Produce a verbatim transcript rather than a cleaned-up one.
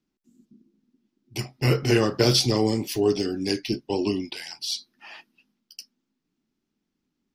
They are best known for their naked balloon dance.